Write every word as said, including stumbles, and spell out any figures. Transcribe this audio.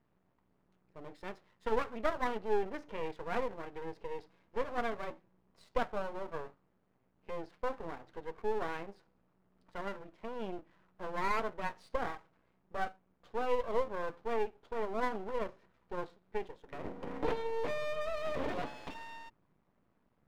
Does that make sense? So what we don't want to do in this case, or what I didn't want to do in this case, we didn't want to like step all over his focal lines because they're cool lines. So I want to retain a lot of that stuff, but play over, play play along with those pitches. Okay.